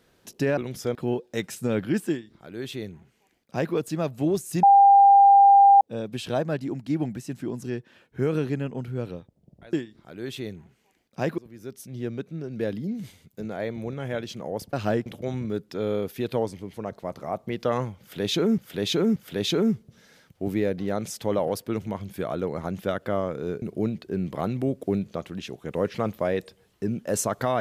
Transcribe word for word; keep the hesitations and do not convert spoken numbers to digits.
Der Heiko Exner. Grüß dich. Hallöchen. Heiko, erzähl mal, wo sind äh, beschreib mal die Umgebung ein bisschen für unsere Hörerinnen und Hörer. Also, Hallöchen. Heiko. Also wir sitzen hier mitten in Berlin in einem wunderherrlichen Außenraum mit äh, viertausendfünfhundert Quadratmeter Fläche, Fläche, Fläche, wo wir die ganz tolle Ausbildung machen für alle Handwerker äh, und in Brandenburg und natürlich auch deutschlandweit im S A K.